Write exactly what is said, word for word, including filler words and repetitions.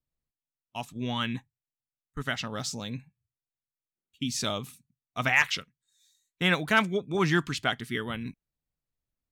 off one professional wrestling piece of, of action. Dana, kind of what, what was your perspective here when